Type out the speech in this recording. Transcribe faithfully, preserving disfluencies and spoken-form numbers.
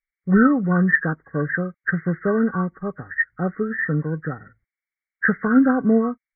We're one step closer to fulfilling our purpose every single day. To find out more,